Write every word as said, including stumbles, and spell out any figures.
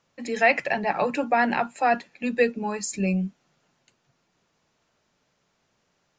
Direkt an der Autobahnabfahrt Lübeck-Moisling.